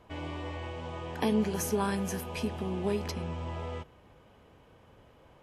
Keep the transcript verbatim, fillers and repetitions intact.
Endless lines of people waiting.